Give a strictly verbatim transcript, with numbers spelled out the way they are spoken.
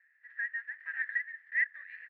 ਤੇ ਸਾਜਾਂ ਦਾ, ਪਰ ਅਗਲੇ ਦਿਨ ਫਿਰ ਤੋਂ ਇਹ